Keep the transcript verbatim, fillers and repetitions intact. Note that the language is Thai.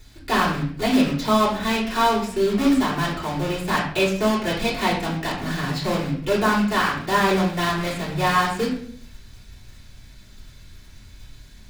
กันและเห็นชอบให้เข้าซื้อหุ้นสามัญของบริษัทเอสโซประเทศไทยจำกัดมหาชนโดยบางจากได้ลงนามในสัญญาซื้อ